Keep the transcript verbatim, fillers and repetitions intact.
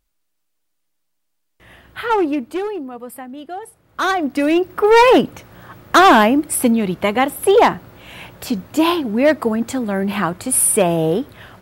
How are you doing, nuevos amigos? I'm doing great. I'm Señorita Garcia. Today we're going to learn how to say